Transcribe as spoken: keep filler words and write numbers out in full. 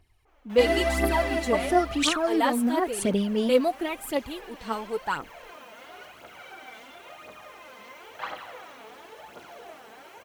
बेगिचचा विजय अलास्कातील डेमोक्रॅटसाठी उठाव होता.